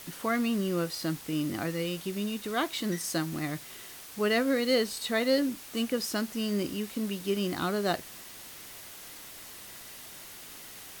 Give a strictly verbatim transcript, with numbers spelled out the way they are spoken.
informing you of something? Are they giving you directions somewhere? Whatever it is, try to think of something that you can be getting out of that